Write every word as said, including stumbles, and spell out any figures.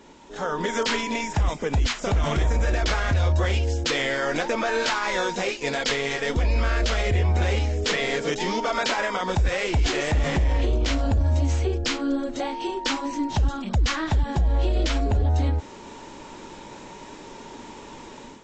Her misery needs company, so don't listen to that vine of grapes. They're nothing but liars, hating. I bet they wouldn't mind trading places with you by my side in my Mercedes. He do this, he do that, he was in trouble. And I heard he didn't